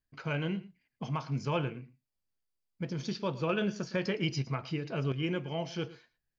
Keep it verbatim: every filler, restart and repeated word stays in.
können, auch machen sollen. Mit dem Stichwort sollen ist das Feld der Ethik markiert. Also jene Branche,